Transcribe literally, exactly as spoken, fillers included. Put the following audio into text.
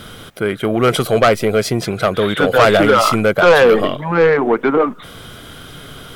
对，就无论是从外形和心情上都有一种焕然一新的感觉。对，因为我觉得